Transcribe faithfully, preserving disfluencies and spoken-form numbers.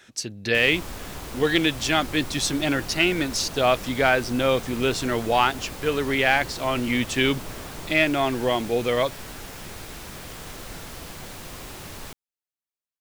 Today, we're going to jump into some entertainment stuff. You guys know, if you listen or watch Billy Reacts on YouTube and on Rumble, they're up